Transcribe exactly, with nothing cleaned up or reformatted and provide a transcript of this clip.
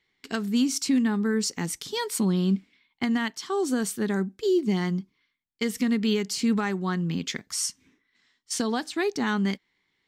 of these two numbers as canceling, and that tells us that our B then is going to be a two by one matrix. So let's write down that